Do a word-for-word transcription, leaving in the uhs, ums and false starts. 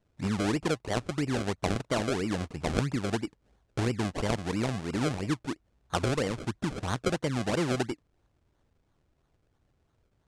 இங்க இருக்கிற காஃபேரியாவை தவிர்த்தாலே எனக்கு வளர்ந்து வருது. டேபிள் சேர் எல்லாம் ஒரே அழுக்கு, அதோட சுத்தி சாக்கடை தண்ணி வரை வருது.